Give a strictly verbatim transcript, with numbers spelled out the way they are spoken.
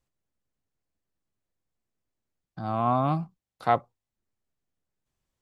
อ๋อครับ